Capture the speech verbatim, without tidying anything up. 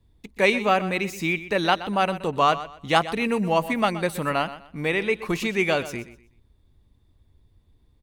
ਕਈ ਵਾਰ ਮੇਰੀ ਸੀਟ 'ਤੇ ਲੱਤ ਮਾਰਨ ਤੋਂ ਬਾਅਦ ਯਾਤਰੀ ਨੂੰ ਮੁਆਫ਼ੀ ਮੰਗਦੇ ਸੁਣਨਾ ਮੇਰੇ ਲਈ ਖੁਸ਼ੀ ਦੀ ਗੱਲ ਸੀ।